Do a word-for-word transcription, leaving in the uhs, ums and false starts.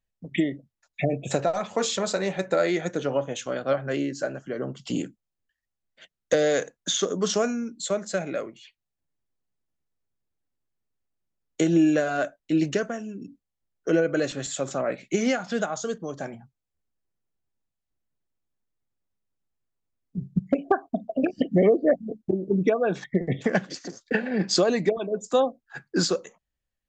اوكي. انت فتعال نخش مثلا ايه حته اي حته جغرافيا شويه. طبعا احنا ايه سالنا في العلوم كتير. آه سو- بص، سؤال سؤال سهل قوي. ال- الجبل. لا لا، بلاش بلاش سؤال صعب عليك. ايه هي عاصمه عاصمه موريتانيا؟ يا باشا، الجبل. سؤال الجبل يا اسطى. سؤ-